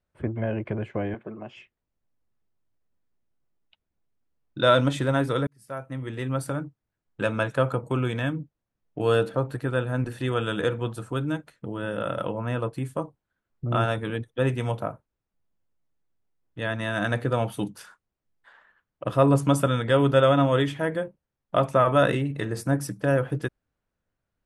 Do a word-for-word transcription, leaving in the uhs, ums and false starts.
في دماغي كده شوية في المشي. لا، المشي ده انا عايز اقول لك الساعه اتنين بالليل مثلا، لما الكوكب كله ينام، وتحط كده الهاند فري ولا الايربودز في ودنك واغنيه لطيفه. مم. انا بالنسبه لي دي متعه. يعني انا أنا كده مبسوط. اخلص مثلا الجو ده لو انا موريش حاجه، اطلع بقى ايه السناكس بتاعي وحته